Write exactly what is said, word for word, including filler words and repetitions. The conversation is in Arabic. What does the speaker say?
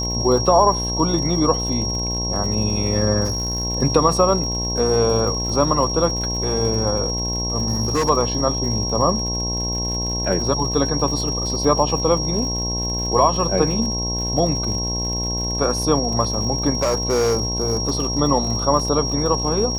وتعرف كل جنيه بيروح فين. يعني آه، انت مثلا آه، زي ما انا قلت لك آه، بتقبض عشرين ألف جنيه، تمام؟ ايوه زي ما قلت لك انت هتصرف اساسيات عشرة آلاف جنيه، والعشرة ايوه التانيين ممكن تقسمهم. مثلا ممكن ت- ت- ت- تصرف منهم خمس آلاف جنيه رفاهية،